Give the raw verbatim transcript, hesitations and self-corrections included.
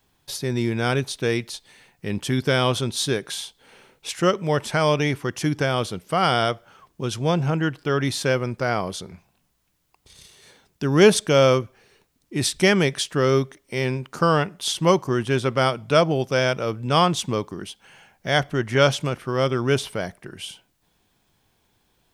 in the United States in two thousand six. Stroke mortality for two thousand five was one hundred thirty-seven thousand. The risk of ischemic stroke in current smokers is about double that of non-smokers after adjustment for other risk factors.